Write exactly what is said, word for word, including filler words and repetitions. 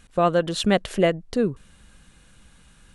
Father De Smet fled too.